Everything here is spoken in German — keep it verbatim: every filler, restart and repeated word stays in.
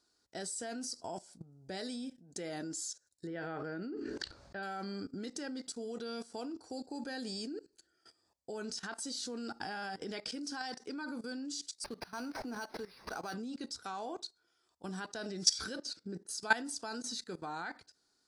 Essence of Belly Dance Lehrerin ähm, mit der Methode von Coco Berlin und hat sich schon äh, in der Kindheit immer gewünscht zu tanzen, hat sich aber nie getraut und hat dann den Schritt mit zweiundzwanzig gewagt